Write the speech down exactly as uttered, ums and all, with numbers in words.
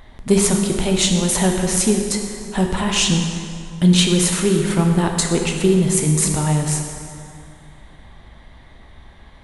This occupation was her pursuit, her passion, and she was free from that which Venus inspires.